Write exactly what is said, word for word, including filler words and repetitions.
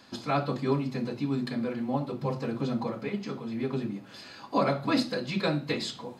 dimostrato che ogni tentativo di cambiare il mondo porta le cose ancora peggio, e così via, così via. Ora, questo gigantesco